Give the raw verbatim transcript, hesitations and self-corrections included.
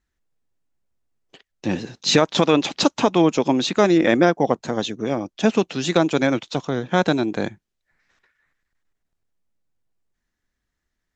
네, 지하철은 첫차 타도 조금 시간이 애매할 것 같아가지고요. 최소 두 시간 전에는 도착을 해야 되는데,